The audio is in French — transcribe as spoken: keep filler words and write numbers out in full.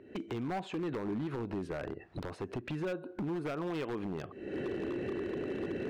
est mentionné dans le livre d'Ésaïe. Dans cet épisode, nous allons y revenir.